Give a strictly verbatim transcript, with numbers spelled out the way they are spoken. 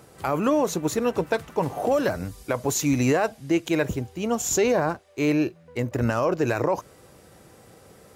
habló, se pusieron en contacto con Holland la posibilidad de que el argentino sea el entrenador de La Roja.